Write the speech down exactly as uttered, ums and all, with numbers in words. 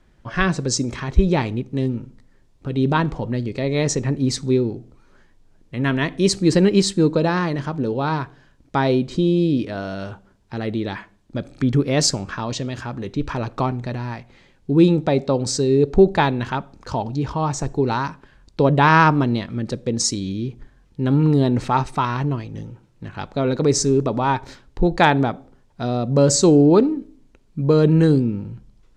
ห้างสรรพสินค้าที่ใหญ่นิดนึงพอดีบ้านผมเนี่ยอยู่ใกล้ๆเซ็นทรัลอีสต์วิวแนะนำนะอีสต์วิวเซ็นทรัลอีสต์วิวก็ได้นะครับหรือว่าไปที่เอ่ออะไรดีล่ะแบบ บี ทู เอส ของเขาใช่ไหมครับหรือที่พารากอนก็ได้วิ่งไปตรงซื้อผู้กันนะครับของยี่ห้อซากุระตัวด้ามมันเนี่ยมันจะเป็นสีน้ำเงินฟ้าฟ้าหน่อยนึงนะครับก็แล้วก็ไปซื้อแบบว่าผู้กันแบบเอ่อเบอร์ศูนย์เบอร์หนึ่ง